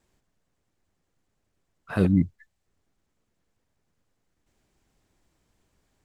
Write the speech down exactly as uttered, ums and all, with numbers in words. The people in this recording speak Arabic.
حبيبي.